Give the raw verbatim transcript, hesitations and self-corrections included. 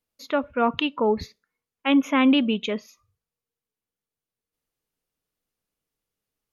of rocky coves and sandy beaches.